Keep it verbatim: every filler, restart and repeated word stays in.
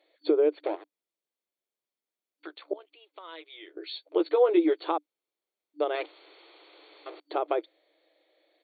So that's fine. For twenty-five years. Let's go into your top on top five.